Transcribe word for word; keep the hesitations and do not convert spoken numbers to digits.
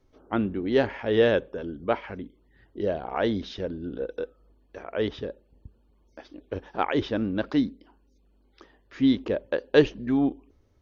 عنده يا حياة البحر يا عيش عيش عيش النقي، فيك أشدو